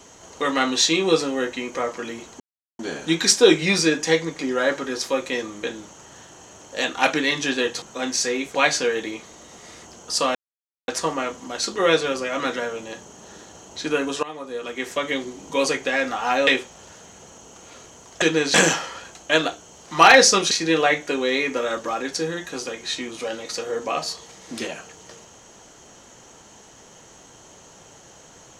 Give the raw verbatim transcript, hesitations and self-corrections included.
where my machine wasn't working properly. Yeah. You could still use it technically, right? But it's fucking been, and I've been injured there, t- unsafe twice already. So I, I told my my supervisor, I was like, I'm not driving it. She's like, what's wrong with it? Like, it fucking goes like that in the aisle. And, and my assumption, she didn't like the way that I brought it to her because, like, she was right next to her boss. Yeah.